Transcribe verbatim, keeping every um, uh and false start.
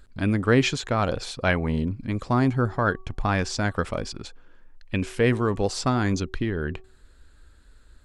And the gracious goddess, I ween, inclined her heart to pious sacrifices, and favorable signs appeared.